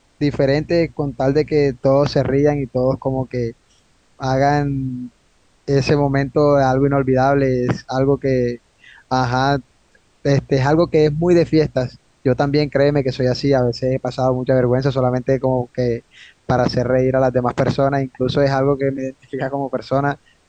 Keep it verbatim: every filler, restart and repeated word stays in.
diferente con tal de que todos se rían y todos como que hagan ese momento algo inolvidable, es algo que, ajá, este, es algo que es muy de fiestas. Yo también créeme que soy así, a veces he pasado mucha vergüenza solamente como que para hacer reír a las demás personas, incluso es algo que me identifica como persona,